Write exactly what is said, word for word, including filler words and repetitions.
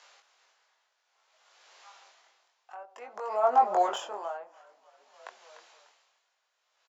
а ты была на больше live